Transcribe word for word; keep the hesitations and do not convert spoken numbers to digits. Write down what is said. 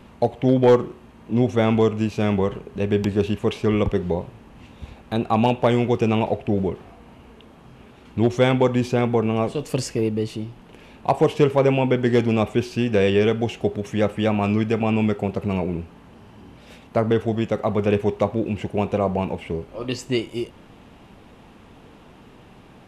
oktober, november, december, de bebigay si verschil lapik ba. En amang payung ko tenang oktober. November, december nanga. Soort verschil beshi. A verschil van de man bebigay doen na visie, dat je je bos kopen via via, maar nooit de man no me contact nanga uno. Tak bijvoorbeeld tak abadare voor tapu om zo'n contraband of zo. Oh, dus de